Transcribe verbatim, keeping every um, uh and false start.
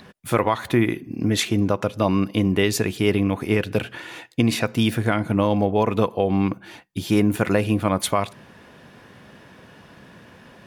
Verwacht u misschien dat er dan in deze regering nog eerder initiatieven gaan genomen worden om geen verlegging van het zwaard